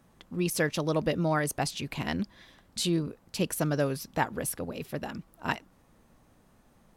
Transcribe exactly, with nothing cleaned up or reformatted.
research a little bit more as best you can to take some of those, that risk away for them. I,